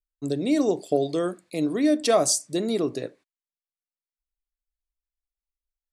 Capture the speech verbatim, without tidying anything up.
the needle holder and readjust the needle dip.